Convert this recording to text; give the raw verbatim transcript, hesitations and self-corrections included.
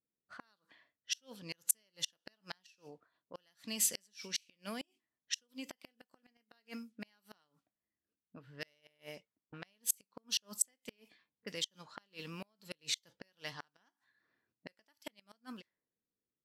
מחר שוב נרצה לשפר משהו או להכניס איזשהו שינוי, שוב ניתקל בכל מיני באגים מעבר. ומייל סיכום שהוצאתי כדי שנוכל ללמוד ולהשתפר להבא, וכתבתי אני מאוד ממליץ